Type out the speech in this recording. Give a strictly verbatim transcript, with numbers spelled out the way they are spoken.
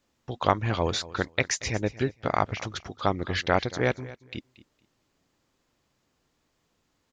Programm heraus können externe Bildbearbeitungsprogramme gestartet werden, die